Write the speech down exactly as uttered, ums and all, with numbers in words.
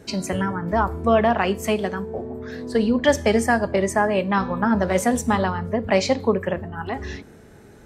எல்லாம் வந்து அப்வர்டாக ரைட் சைடில் தான் போகும். ஸோ யூட்ரஸ் பெருசாக பெருசாக என்ன ஆகும்னா அந்த வெசல்ஸ் மேலே வந்து ப்ரெஷர் கொடுக்கறதுனால